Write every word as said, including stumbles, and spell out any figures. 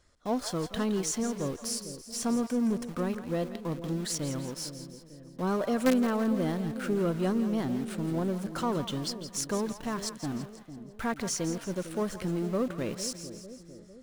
Also tiny sailboats, some of them with bright red or blue sails, while every now and then a crew of young men from one of the colleges sculled past them, practicing for the forthcoming boat race.